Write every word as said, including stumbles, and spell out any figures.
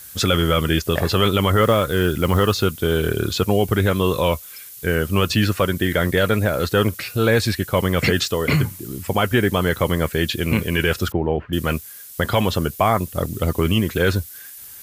Så lader vi være med det i stedet ja. for. Så lad mig høre dig, øh, lad mig høre dig sætte, øh, sætte nogle ord på det her med, og øh, for nu har jeg teaset for det en del gange, det er den her, altså det er jo den klassiske coming of age story. Det, for mig bliver det ikke meget mere coming of age end, mm. end et efterskoleår, fordi man, man kommer som et barn, der har gået niende klasse,